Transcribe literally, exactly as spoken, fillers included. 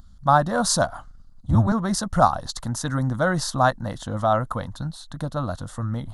My dear sir, you will be surprised, considering the very slight nature of our acquaintance, to get a letter from me.